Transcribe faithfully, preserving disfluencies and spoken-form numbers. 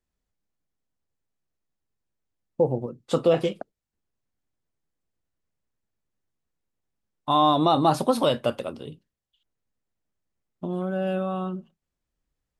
ほうほうほう。ちょっとだけ。ああ、まあまあ、そこそこやったって感じ。これは、